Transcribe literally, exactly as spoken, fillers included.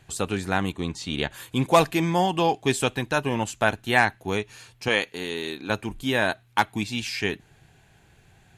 Stato islamico in Siria. In qualche modo questo attentato è uno spartiacque, cioè eh, la Turchia acquisisce